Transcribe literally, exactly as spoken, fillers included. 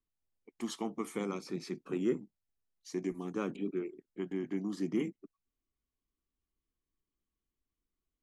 Tout ce qu'on peut faire là, c'est c'est prier, c'est demander à Dieu de, de, de de nous aider.